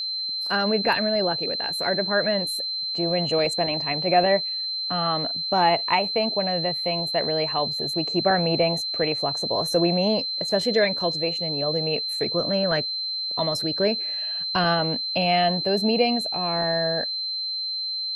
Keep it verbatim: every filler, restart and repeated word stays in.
Um, we've gotten really lucky with that. So our departments do enjoy spending time together. Um, but I think one of the things that really helps is we keep our meetings pretty flexible. So we meet, especially during cultivation and yield, we meet frequently, like almost weekly. Um, and those meetings are